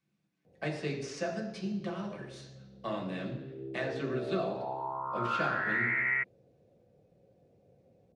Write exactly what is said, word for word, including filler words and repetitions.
I saved seventeen dollars on them as a result of shopping